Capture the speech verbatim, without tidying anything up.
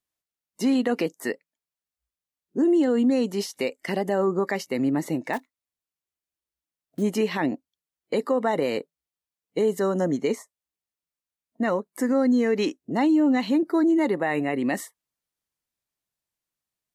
G ロケッツ。海をイメージして体を動かしてみませんか？にじはん、エコバレー。映像のみです。なお、都合により内容が変更になる場合があります。